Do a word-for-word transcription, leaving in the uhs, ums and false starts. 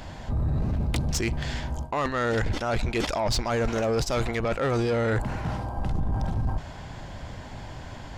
Let's see. Armor. Now I can get the awesome item that I was talking about earlier.